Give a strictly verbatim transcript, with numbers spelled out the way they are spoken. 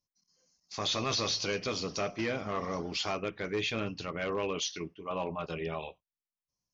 Façanes estretes de tàpia arrebossada que deixen entreveure l'estructura del material.